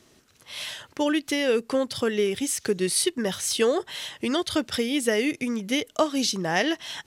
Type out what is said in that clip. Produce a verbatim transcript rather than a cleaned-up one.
Pour lutter contre les risques de submersion, une entreprise a eu une idée originale,